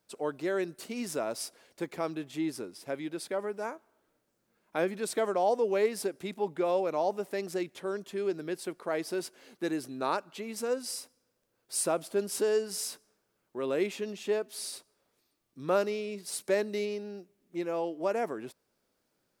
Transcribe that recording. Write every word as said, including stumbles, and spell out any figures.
or guarantees us to come to Jesus. Have you discovered that? Have you discovered all the ways that people go and all the things they turn to in the midst of crisis that is not Jesus? Substances, relationships, money, spending, you know, whatever. Just